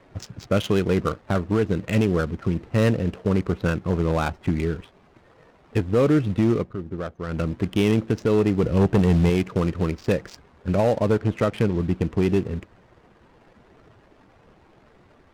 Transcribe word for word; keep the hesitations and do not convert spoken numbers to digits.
especially labor, have risen anywhere between ten and twenty percent over the last two years. If voters do approve the referendum, the gaming facility would open in May twenty twenty-six, and all other construction would be completed in